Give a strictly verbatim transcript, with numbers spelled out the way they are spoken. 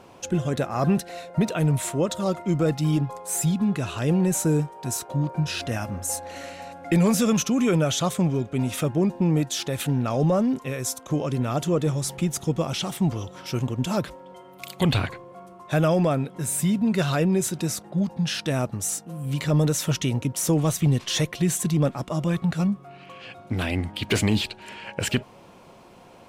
Ich spiele heute Abend mit einem Vortrag über die sieben Geheimnisse des guten Sterbens. In unserem Studio in Aschaffenburg bin ich verbunden mit Steffen Naumann. Er ist Koordinator der Hospizgruppe Aschaffenburg. Schönen guten Tag. Guten Tag. Herr Naumann, sieben Geheimnisse des guten Sterbens. Wie kann man das verstehen? Gibt es sowas wie eine Checkliste, die man abarbeiten kann? Nein, gibt es nicht. Es gibt